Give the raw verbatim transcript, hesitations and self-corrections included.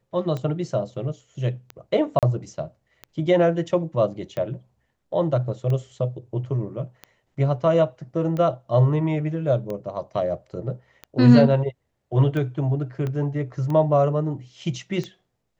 Ondan sonra bir saat sonra susacak. En fazla bir saat. Ki genelde çabuk vazgeçerler. on dakika sonra susap otururlar. Bir hata yaptıklarında anlamayabilirler bu arada hata yaptığını. O Hı yüzden hı. hani onu döktün, bunu kırdın diye kızman bağırmanın hiçbir